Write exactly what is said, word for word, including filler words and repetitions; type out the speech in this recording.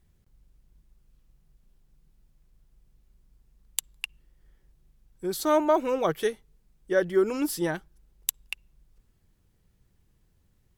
Nson bɔ ho nwɔtwe yɛ aduonum nsia.